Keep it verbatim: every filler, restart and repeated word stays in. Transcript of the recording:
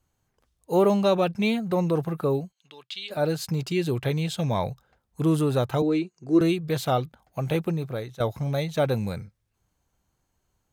औरंगाबादनि दन्दरफोरखौ द'थि आरो स्निथि जौथाइनि समाव रुजुजाथावै गुरै बेसाल्ट अन्थाइफोरनिफ्राय जावखांनाय जादोंमोन।